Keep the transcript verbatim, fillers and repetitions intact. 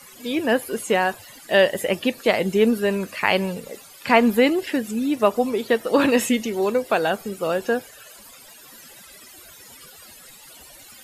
Es ist ja, äh, es ergibt ja in dem Sinn keinen keinen Sinn für sie, warum ich jetzt ohne sie die Wohnung verlassen sollte.